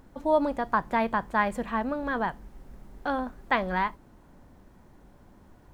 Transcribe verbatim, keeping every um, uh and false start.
พูดว่ามึงจะตัดใจตัดใจสุดท้ายมึงมาแบบเออแต่งแล้ว